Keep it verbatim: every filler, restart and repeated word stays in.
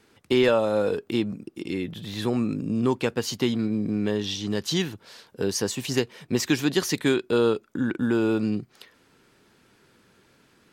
Et, euh, et, et disons, nos capacités imaginatives, euh, ça suffisait. Mais ce que je veux dire, c'est que euh, le,